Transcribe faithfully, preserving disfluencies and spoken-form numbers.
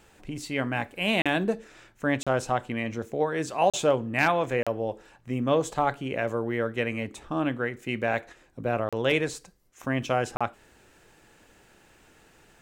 P C or Mac, and Franchise Hockey Manager four is also now available. The most hockey ever. We are getting a ton of great feedback about our latest Franchise Hockey.